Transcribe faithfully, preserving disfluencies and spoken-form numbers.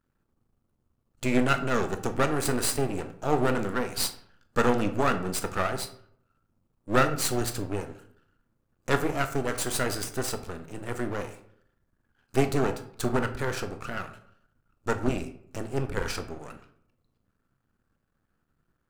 Do you not know that the runners in a stadium all run in the race, but only one wins the prize? Run so as to win. Every athlete exercises discipline in every way. They do it to win a perishable crown, but we an imperishable one.